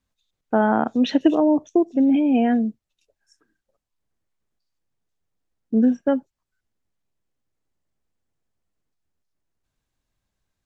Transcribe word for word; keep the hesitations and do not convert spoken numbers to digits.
فمش هتبقى مبسوط بالنهاية يعني. بالظبط.